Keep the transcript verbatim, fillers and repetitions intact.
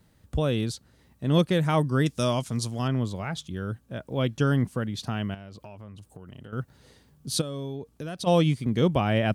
plays. And look at how great the offensive line was last year, like during Freddie's time as offensive coordinator. So that's all you can go by at